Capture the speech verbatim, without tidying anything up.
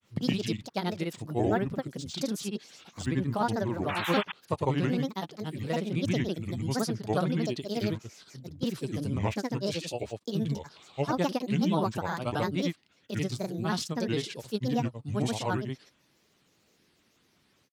Egypt candidates for global constituency has been caught at the river for living at an election meeting in the Muslim dominated area in the national village of India. How can anyone try to believe it is the national village of India which are